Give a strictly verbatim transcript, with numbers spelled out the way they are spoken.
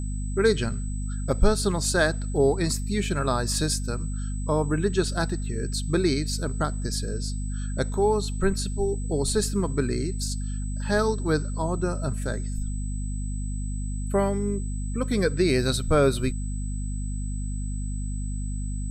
Religion, a personal set or institutionalized system of religious attitudes, beliefs, and practices, a cause, principle, or system of beliefs held with ardor and faith. From looking at these, I suppose we